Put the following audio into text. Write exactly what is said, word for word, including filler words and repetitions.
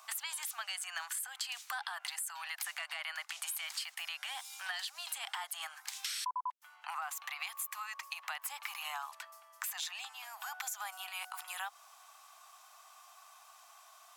связи с магазином в Сочи по адресу улица Гагарина, пятьдесят четыре Г, нажмите один. Вас приветствует Ипотека Риэлт. К сожалению, вы позвонили в нераб...